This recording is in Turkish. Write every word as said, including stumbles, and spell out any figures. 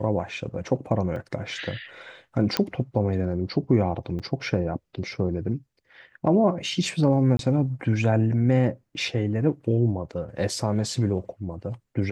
Para başladı. Çok paranoyaklaştı. Hani çok toplamayı denedim. Çok uyardım. Çok şey yaptım, söyledim. Ama hiçbir zaman mesela düzelme şeyleri olmadı. Esamesi bile okunmadı.